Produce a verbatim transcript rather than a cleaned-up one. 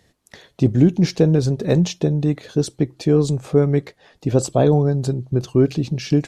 Die Blütenstände sind endständig, rispentirsenförmig, die Verzweigungen sind mit rötlichen Schildflächen